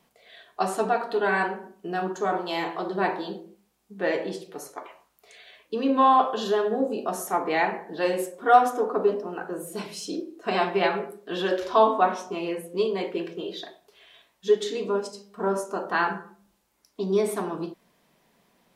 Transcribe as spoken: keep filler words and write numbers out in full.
Osoba, która nauczyła mnie odwagi, by iść po swoje. I mimo, że mówi o sobie, że jest prostą kobietą ze wsi, to ja wiem, że to właśnie jest w niej najpiękniejsze. Życzliwość, prostota i niesamowite.